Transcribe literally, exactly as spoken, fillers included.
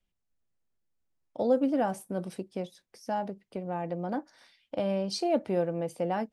Olabilir aslında bu fikir. Güzel bir fikir verdin bana. Eee, şey yapıyorum mesela